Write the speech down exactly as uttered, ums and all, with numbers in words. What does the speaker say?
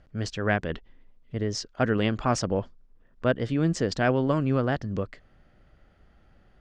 Mister Rabbit. It is utterly impossible. But if you insist I will loan you a Latin book."